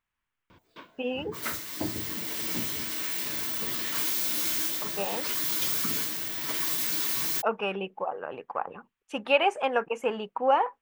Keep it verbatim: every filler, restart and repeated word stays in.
Sí. Ok. Ok, licualo, licualo. Si quieres, en lo que se licúa,